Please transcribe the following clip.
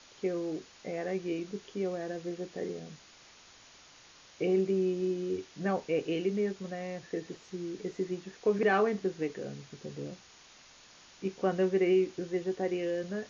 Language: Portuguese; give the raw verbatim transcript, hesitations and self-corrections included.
que eu era gay do que eu era vegetariano. Ele, não, ele mesmo, né, fez esse, esse vídeo, ficou viral entre os veganos, entendeu? E quando eu virei vegetariana,